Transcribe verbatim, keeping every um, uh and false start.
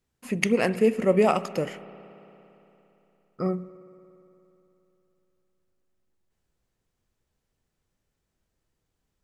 في الجيوب الأنفية في الربيع أكتر. اه.